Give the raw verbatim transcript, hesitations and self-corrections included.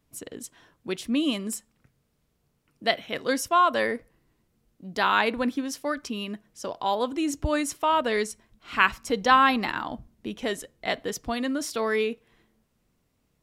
which means that Hitler's father died when he was fourteen, so all of these boys' fathers have to die now, because at this point in the story,